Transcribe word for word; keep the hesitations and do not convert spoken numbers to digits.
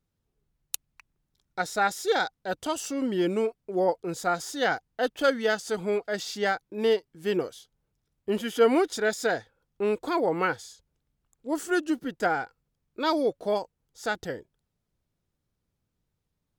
Asase a ɛtɔ so mmienu wɔ nsase a atwa wiase ho ahyia ne Venus. Nhwehwɛmu kyerɛ sɛ nkwa wɔ Mars. Wofiri Jupiter a na wokɔ Saturn.